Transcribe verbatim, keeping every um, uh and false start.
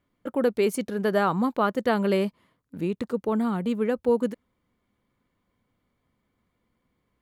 யார் கூட பேசிட்டு இருந்தத அம்மா பாத்துட்டாங்களே, வீட்டுக்கு போனா அடி விழப் போகுது.